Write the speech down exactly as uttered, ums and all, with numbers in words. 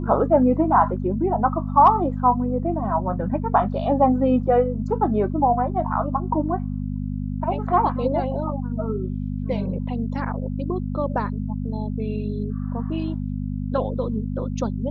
thử xem như thế nào, thì chị không biết là nó có khó hay không hay như thế nào, mà đừng thấy các bạn trẻ Gen Z chơi rất là nhiều cái môn ấy nha Thảo, như bắn cung ấy, thấy nó khá là hay đấy. Ừ. Để thành thạo cái bước cơ bản hoặc là về có cái độ độ độ chuẩn nhất